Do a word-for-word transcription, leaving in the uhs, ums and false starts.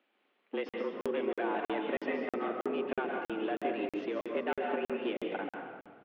Le strutture murarie presentano alcuni tratti in laterizio ed altri in pietra.